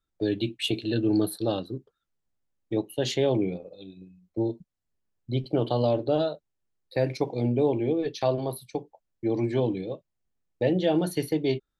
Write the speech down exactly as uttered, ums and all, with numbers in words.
Böyle dik bir şekilde durması lazım. Yoksa şey oluyor. e, Bu dik notalarda tel çok önde oluyor ve çalması çok yorucu oluyor. Bence ama sese bir